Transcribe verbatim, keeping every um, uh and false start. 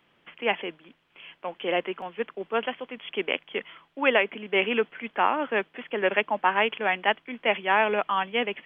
affaiblie. Donc, elle a été conduite au poste de la Sûreté du Québec, où elle a été libérée là, plus tard, puisqu'elle devrait comparaître là, à une date ultérieure là, en lien avec